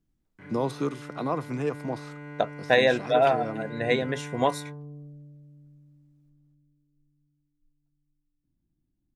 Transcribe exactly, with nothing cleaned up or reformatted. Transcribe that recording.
ناصر، انا اعرف ان هي في مصر طب بس مش تخيل عارف هي. بقى ان هي مش في مصر.